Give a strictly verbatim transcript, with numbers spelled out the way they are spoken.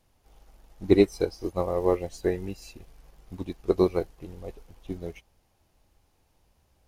Греция, осознавая важность своей миссии, будет продолжать принимать активное участие.